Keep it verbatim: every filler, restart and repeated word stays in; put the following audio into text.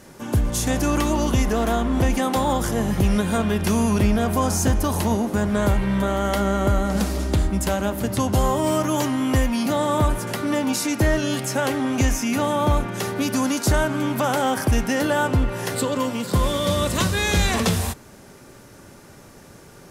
چه دروغی دارم بگم آخه، این همه دوری نه واسه تو خوبه، نه من طرف تو بارون نمیاد، نمیشی دلتنگ زیاد، میدونی چند وقت دلم تو رو میخواد.